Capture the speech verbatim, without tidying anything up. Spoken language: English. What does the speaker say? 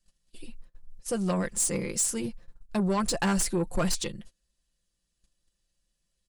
said Lawrence seriously. "I want to ask you a question."